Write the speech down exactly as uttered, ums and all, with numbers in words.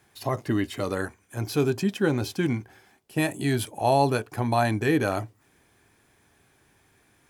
talk to each other. And so the teacher and the student can't use all that combined data